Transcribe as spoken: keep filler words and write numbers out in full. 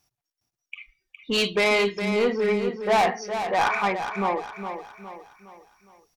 He bears misery best that hides most.